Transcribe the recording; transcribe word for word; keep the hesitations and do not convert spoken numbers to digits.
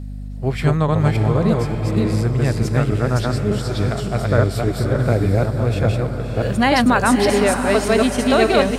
В общем, я много начал говорить. Здесь за меня ты скажешь, наши слушатели оставят свои комментарии от площадки. Знаешь, Макс, если подводить итоги,